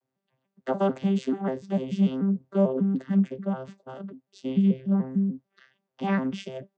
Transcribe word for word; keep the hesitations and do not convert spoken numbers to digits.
The location was Beijing Golden Country Golf Club, Xizhilang Township,